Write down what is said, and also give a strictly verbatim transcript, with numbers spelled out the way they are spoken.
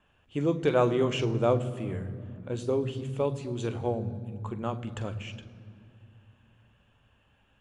He looked at Alyosha without fear, as though he felt he was at home and could not be touched.